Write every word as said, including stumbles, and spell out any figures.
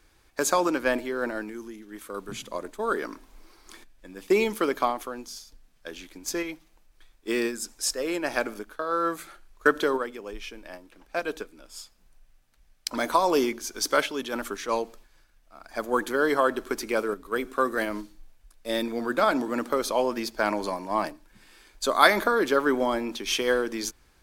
has held an event here in our newly refurbished auditorium. And the theme for the conference, as you can see, is staying ahead of the curve, crypto regulation, and competitiveness. My colleagues, especially Jennifer Schulp, uh, have worked very hard to put together a great program, and when we're done, we're going to post all of these panels online. So I encourage everyone to share these